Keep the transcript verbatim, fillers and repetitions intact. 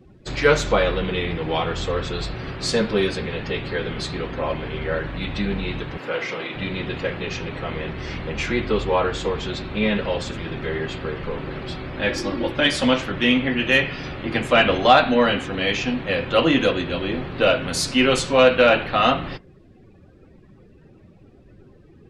Just by eliminating the water sources simply isn't going to take care of the mosquito problem in your yard. You do need the professional, you do need the technician to come in and treat those water sources and also do the barrier spray programs. Excellent. Well, thanks so much for being here today. You can find a lot more information at w w w dot mosquito squad dot com.